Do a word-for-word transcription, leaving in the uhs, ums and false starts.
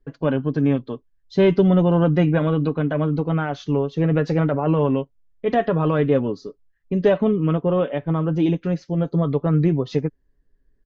করে প্রতিনিয়ত। সেই তো মনে করো ওরা দেখবে আমাদের দোকানটা, আমাদের দোকানে আসলো, সেখানে বেচা কেনাটা ভালো হলো। এটা একটা ভালো আইডিয়া বলছো। কিন্তু এখন মনে করো এখন আমরা যে ইলেকট্রনিক্স পণ্য তোমার দোকান দিব,